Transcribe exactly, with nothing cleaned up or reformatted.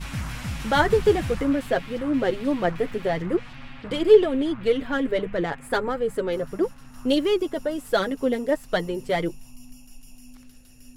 బాధితుల కుటుంబ సభ్యులు మరియు మద్దతుదారులు డెర్రీలోని గిల్డ్హాల్ వెలుపల సమావేశమైనప్పుడు నివేదికపై సానుకూలంగా స్పందించారు.